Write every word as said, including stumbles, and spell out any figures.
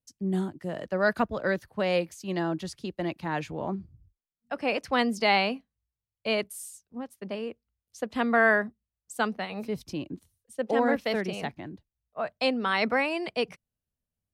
not good. There were a couple earthquakes, you know, just keeping it casual. Okay, it's Wednesday. It's, what's the date? September something. fifteenth. September fifteenth. Or thirty-second. In my brain, it